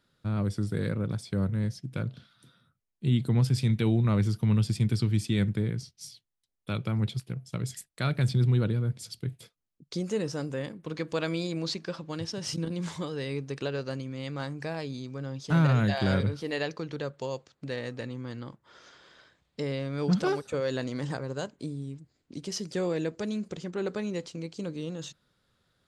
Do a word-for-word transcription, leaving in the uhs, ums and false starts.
a veces de relaciones y tal. Y cómo se siente uno, a veces cómo no se siente suficiente. Es, es- trata muchos temas. A veces cada canción es muy variada en ese aspecto. Qué interesante, ¿eh? Porque para mí música japonesa es sinónimo de, de, claro, de anime, manga y bueno, en general, Ah, la, claro. en general cultura pop de, de anime, ¿no? Eh, me gusta Ajá. mucho el anime, la verdad. Y, y qué sé yo, el opening, por ejemplo, el opening de Shingeki no Kyojin.